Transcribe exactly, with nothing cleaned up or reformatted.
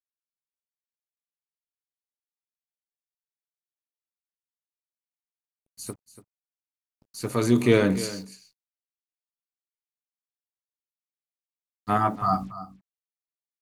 Você você fazia o que antes? Ah, tá.